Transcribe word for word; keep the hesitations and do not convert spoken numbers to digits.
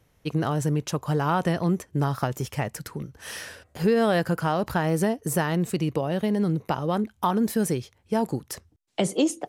also mit Schokolade und Nachhaltigkeit zu tun. Höhere Kakaopreise seien für die Bäuerinnen und Bauern an und für sich ja gut. Es ist